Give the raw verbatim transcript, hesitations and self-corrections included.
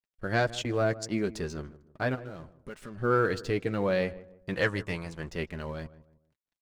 Perhaps she lacks egotism. I don't know. But from her is taken away, and everything has been taken away.